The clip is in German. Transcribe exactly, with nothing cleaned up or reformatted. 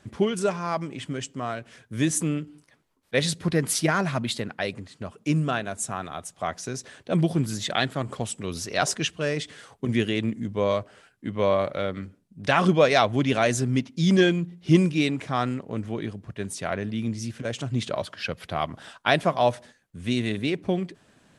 Impulse haben. Ich möchte mal wissen, welches Potenzial habe ich denn eigentlich noch in meiner Zahnarztpraxis? Dann buchen Sie sich einfach ein kostenloses Erstgespräch und wir reden über, über ähm, darüber, ja, wo die Reise mit Ihnen hingehen kann und wo Ihre Potenziale liegen, die Sie vielleicht noch nicht ausgeschöpft haben. Einfach auf w w w punkt